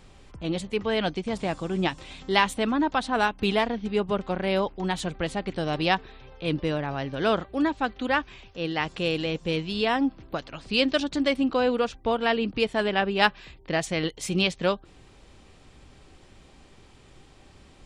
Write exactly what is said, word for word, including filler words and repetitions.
En este tipo de noticias de A Coruña. La semana pasada, Pilar recibió por correo una sorpresa que todavía empeoraba el dolor. Una factura en la que le pedían cuatrocientos ochenta y cinco euros por la limpieza de la vía tras el siniestro